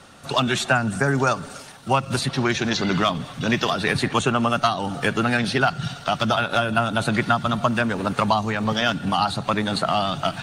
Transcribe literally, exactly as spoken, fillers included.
to understand very well what the situation is on the ground. Ganito kasi ang sitwasyon ng mga tao, eto na ngayon sila, kakada, uh, nasa gitna pa ng pandemya, walang trabaho yung mga yan, umaasa pa rin yan sa uh, uh,